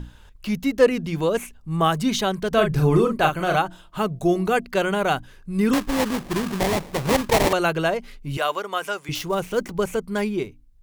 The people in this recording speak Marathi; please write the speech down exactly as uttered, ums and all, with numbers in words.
कितीतरी दिवस माझी शांतता ढवळून टाकणारा हा गोंगाट करणारा निरुपयोगी फ्रीज मला सहन करावा लागलाय यावर माझा विश्वासच बसत नाहीये!